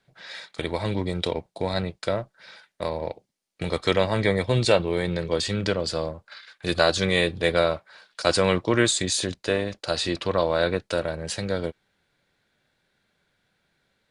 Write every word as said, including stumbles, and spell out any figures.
그리고 한국인도 없고 하니까 어 뭔가 그런 환경에 혼자 놓여 있는 것이 힘들어서 이제 나중에 내가 가정을 꾸릴 수 있을 때 다시 돌아와야겠다라는 생각을